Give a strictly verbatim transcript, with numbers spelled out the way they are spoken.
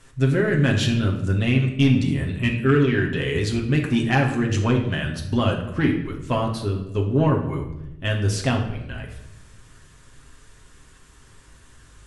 The very mention of the name Indian in earlier days would make the average white man's blood creep with thoughts of the war whoop and the scalping knife.